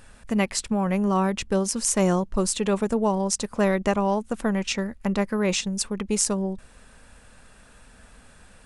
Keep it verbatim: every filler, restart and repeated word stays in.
The next morning large bills of sale posted over the walls declared that all the furniture and decorations were to be sold.